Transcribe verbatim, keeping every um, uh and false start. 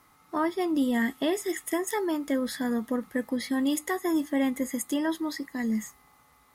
Hoy en día es extensamente usado por percusionistas de diferentes estilos musicales.